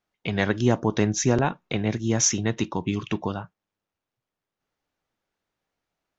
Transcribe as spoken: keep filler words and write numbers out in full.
Energia potentziala energia zinetiko bihurtuko da.